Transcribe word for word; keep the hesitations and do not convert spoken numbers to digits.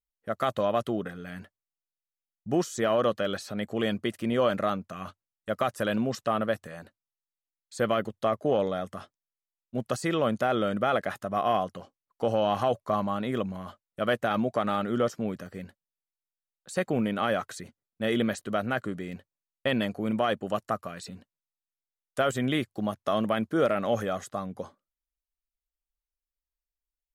ja katoavat uudelleen. Bussia odotellessani kuljen pitkin joen rantaa ja katselen mustaan veteen. Se vaikuttaa kuolleelta, mutta silloin tällöin välkähtävä aalto kohoaa haukkaamaan ilmaa ja vetää mukanaan ylös muitakin. Sekunnin ajaksi ne ilmestyvät näkyviin, ennen kuin vaipuvat takaisin. Täysin liikkumatta on vain pyörän ohjaustanko.